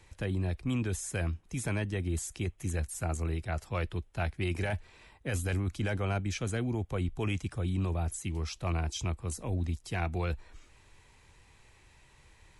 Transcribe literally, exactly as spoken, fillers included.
teinek mindössze tizenegy egész két százalékát hajtották végre. Ez derül ki legalábbis az Európai Politikai Innovációs Tanácsnak az auditjából.